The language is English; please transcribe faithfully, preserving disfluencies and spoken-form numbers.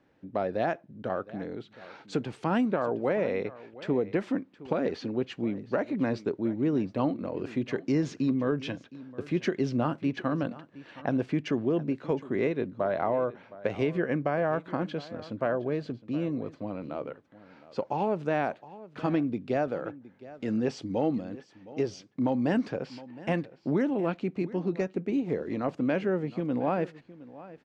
by that dark news. So to find our way to a different place in which we recognize that we really don't know, the future is emergent, the future is not determined, and the future will be co-created by our behavior and by our consciousness and by our ways of being with one another. So all of that coming together in this moment is momentous, and we're the lucky people who get to be here. You know, if the measure of a human life